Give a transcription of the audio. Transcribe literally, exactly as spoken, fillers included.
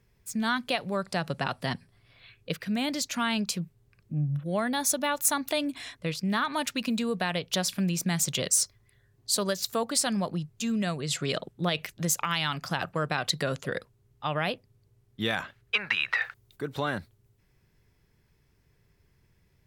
Let's not get worked up about them. If Command is trying to warn us about something, there's not much we can do about it just from these messages. So let's focus on what we do know is real, like this ion cloud we're about to go through. All right? Yeah. Indeed. Good plan.